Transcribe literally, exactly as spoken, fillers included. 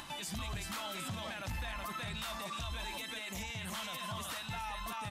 It's more they known. Matter of fact, but they love her. Better get that hand, hunter. It's that live with that